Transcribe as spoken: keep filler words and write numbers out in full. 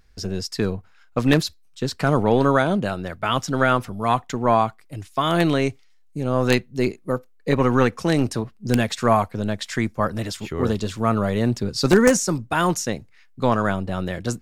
of this too, of nymphs just kind of rolling around down there, bouncing around from rock to rock. And finally, you know, they, they are able to really cling to the next rock or the next tree part, and they just sure. or they just run right into it. So there is some bouncing going around down there. Does